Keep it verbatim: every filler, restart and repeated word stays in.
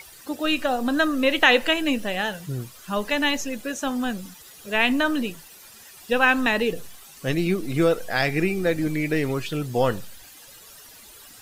को कोई मतलब मेरे टाइप का ही नहीं था यार. How can I sleep with someone randomly जब I am married? And you you are agreeing that you need an emotional bond.